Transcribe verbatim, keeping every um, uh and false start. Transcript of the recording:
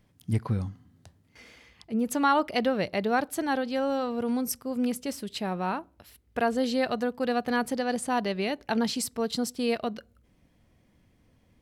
Děkuju. Něco málo k Edovi. Eduard se narodil v Rumunsku v městě Suceava. V Praze žije od roku devatenáct set devadesát devět a v naší společnosti je od